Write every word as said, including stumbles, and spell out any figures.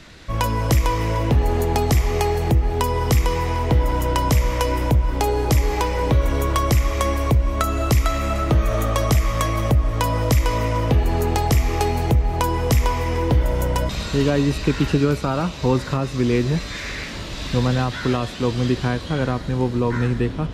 ये गाइस इसके पीछे जो है सारा हौज खास विलेज है जो मैंने आपको लास्ट व्लॉग में दिखाया था। अगर आपने वो व्लॉग नहीं देखा